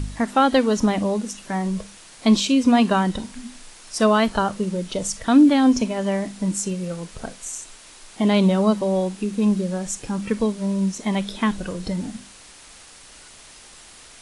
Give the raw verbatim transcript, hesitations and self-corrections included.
Her father was my oldest friend, and she's my goddaughter, so I thought we would just come down together and see the old place. And I know of old you can give us comfortable rooms and a capital dinner.